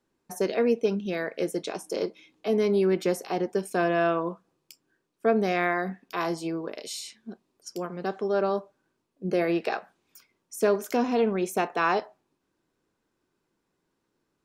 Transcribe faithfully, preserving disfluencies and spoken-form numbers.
Everything here is adjusted, and then you would just edit the photo from there as you wish. Let's warm it up a little. There you go. So let's go ahead and reset that.